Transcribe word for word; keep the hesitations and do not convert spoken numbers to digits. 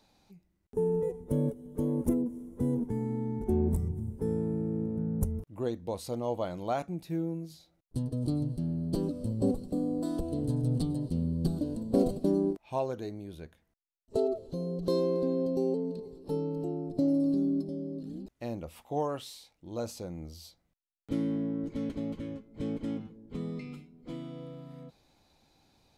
Great bossa nova and Latin tunes. Holiday music. And of course, lessons.